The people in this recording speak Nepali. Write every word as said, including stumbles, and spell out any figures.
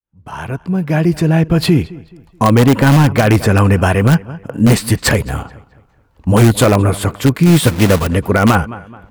भारतमा गाडी चलाएपछि अमेरिकामा गाडी चलाउने बारेमा निश्चित छैन। म यो चलाउन सक्छु कि सक्दिन भन्ने कुरामा